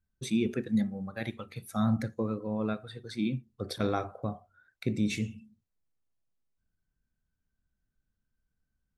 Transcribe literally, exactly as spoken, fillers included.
così e poi prendiamo magari qualche Fanta, Coca-Cola, cose così, oltre all'acqua. Che dici?